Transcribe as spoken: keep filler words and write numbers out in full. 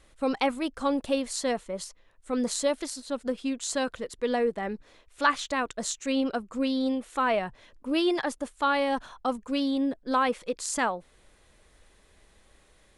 From every concave surface, from the surfaces of the huge circlets below them, flashed out a stream of green fire, green as the fire of green life itself.